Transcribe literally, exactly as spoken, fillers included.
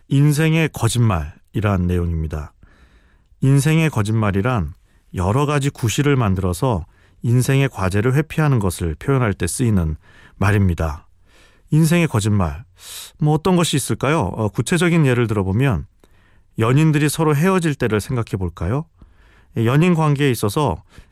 인생의 거짓말이란 내용입니다. 인생의 거짓말이란 여러 가지 구실을 만들어서 인생의 과제를 회피하는 것을 표현할 때 쓰이는 말입니다. 인생의 거짓말, 뭐 어떤 것이 있을까요? 어, 구체적인 예를 들어보면 연인들이 서로 헤어질 때를 생각해 볼까요? 연인 관계에 있어서